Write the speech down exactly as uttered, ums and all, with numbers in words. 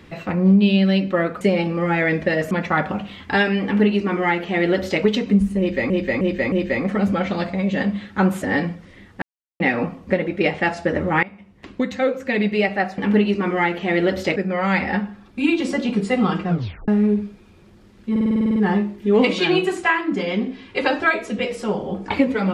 I nearly broke seeing Mariah in person, my tripod. Um, I'm gonna use my Mariah Carey lipstick, which I've been saving, saving, saving, saving for a special occasion. And Cern, you know, gonna be B F Fs with it, right? We're totes gonna be B F Fs. I'm gonna use my Mariah Carey lipstick with Mariah. You just said you could sing like her. So, you know, you if she needs a stand-in, if her throat's a bit sore, I can throw my